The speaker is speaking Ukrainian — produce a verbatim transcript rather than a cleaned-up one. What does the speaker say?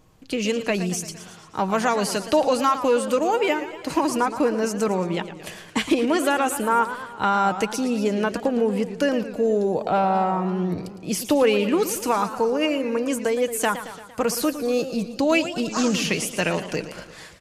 Жінка їсть. А вважалося то ознакою здоров'я, то ознакою нездоров'я. І ми зараз на, а, такій, на такому відтинку а, історії людства, коли, мені здається, присутній і той, і інший стереотип.